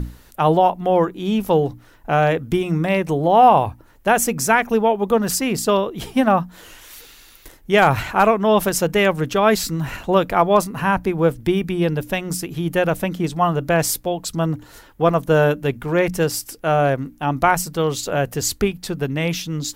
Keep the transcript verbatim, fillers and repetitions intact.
a lot more evil uh, being made law. That's exactly what we're going to see. So, you know, yeah, I don't know if it's a day of rejoicing. Look, I wasn't happy with Bibi and the things that he did. I think he's one of the best spokesmen, one of the, the greatest um, ambassadors uh, to speak to the nations,